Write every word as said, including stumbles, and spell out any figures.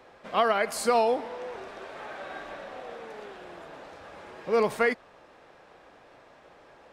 All right, so a little face.